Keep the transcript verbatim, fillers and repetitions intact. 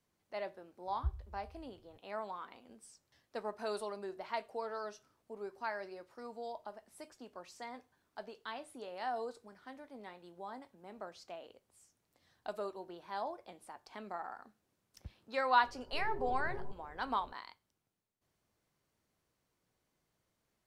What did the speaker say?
that have been blocked by Canadian Airlines. The proposal to move the headquarters would require the approval of sixty percent of the I C A O's one hundred ninety-one member states. A vote will be held in September. You're watching Airborne. More in a moment.